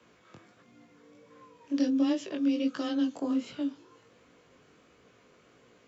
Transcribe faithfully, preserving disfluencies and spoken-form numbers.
добавь американо кофе